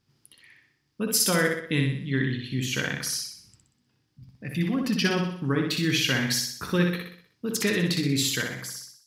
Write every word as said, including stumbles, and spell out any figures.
Let's start in your E Q strengths. If you want to jump right to your strengths, click Let's get into these strengths.